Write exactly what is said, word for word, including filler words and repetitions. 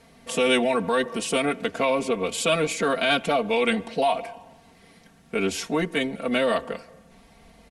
Say they want to break the Senate because of a sinister anti-voting plot that is sweeping America.